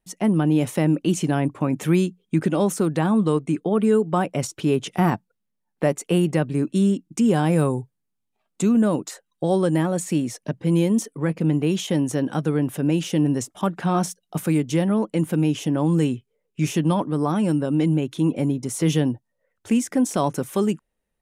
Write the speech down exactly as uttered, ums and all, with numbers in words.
and Money F M eighty-nine point three, you can also download the Audio by S P H app. That's A W E D I O. Do note, all analyses, opinions, recommendations, and other information in this podcast are for your general information only. You should not rely on them in making any decision. Please consult a fully